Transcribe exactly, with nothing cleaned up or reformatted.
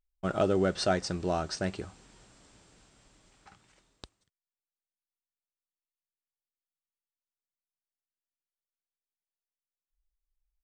on other websites and blogs. Thank you.